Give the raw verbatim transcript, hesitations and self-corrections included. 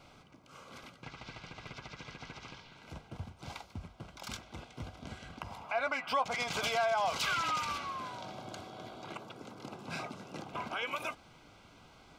Enemy dropping into the A O. I am under...